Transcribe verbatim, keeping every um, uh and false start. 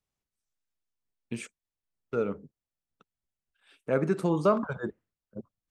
Hiç kutlarım. Ya bir de tozdan böyle